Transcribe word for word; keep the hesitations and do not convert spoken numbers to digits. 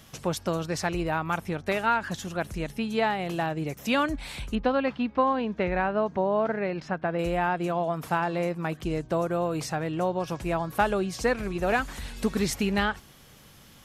Puestos de salida Marcio Ortega, Jesús García Ercilla en la dirección y todo el equipo integrado por Elsa Tadea, Diego González, Maiki de Toro, Isabel Lobo, Sofía Gonzalo y servidora, tu Cristina